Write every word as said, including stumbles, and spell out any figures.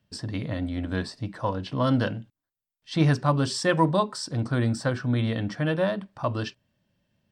and University College London. She has published several books, including Social Media in Trinidad, published